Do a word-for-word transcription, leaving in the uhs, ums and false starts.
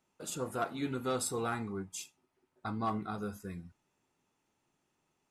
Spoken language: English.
Much of that universal language, among other things.